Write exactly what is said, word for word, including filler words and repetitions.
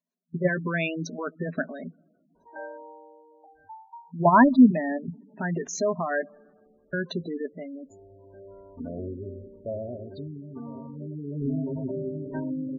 their brains work differently. Why do men find it so hard to do the things?